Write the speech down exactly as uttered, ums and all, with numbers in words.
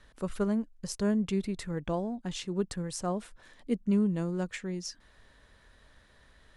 fulfilling a stern duty to her doll as she would to herself. It knew no luxuries.